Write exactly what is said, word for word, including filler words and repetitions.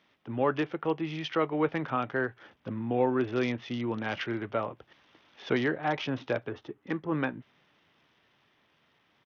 The more difficulties you struggle with and conquer, the more resiliency you will naturally develop. So your action step is to implement